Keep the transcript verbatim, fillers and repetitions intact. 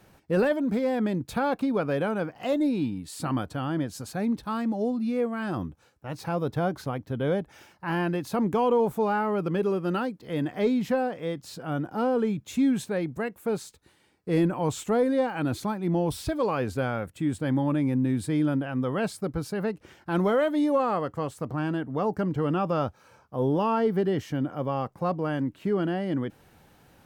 eleven p m in Turkey, where they don't have any summertime. It's the same time all year round. That's how the Turks like to do it. And it's some god-awful hour of the middle of the night in Asia. It's an early Tuesday breakfast in Australia and a slightly more civilized hour of Tuesday morning in New Zealand and the rest of the Pacific. And wherever you are across the planet, welcome to another live edition of our Clubland Q and A in which